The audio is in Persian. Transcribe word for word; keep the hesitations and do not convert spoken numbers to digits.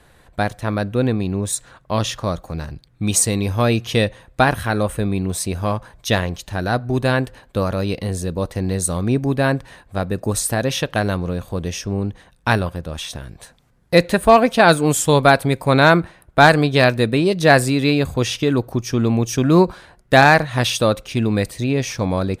بر تمدن مینوس آشکار کنند. میسنی هایی که برخلاف مینوسی ها جنگ طلب بودند، دارای انضباط نظامی بودند و به گسترش قلمرو خودشون علاقه داشتند. اتفاقی که از اون صحبت میکنم برمیگرده به یه جزیره خوشگل و کوچولو موچولو در هشتاد کیلومتری شمال